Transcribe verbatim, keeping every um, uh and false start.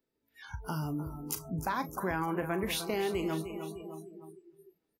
um, background of understanding of